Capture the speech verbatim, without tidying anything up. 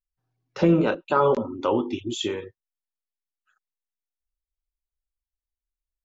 聽日交唔到點算?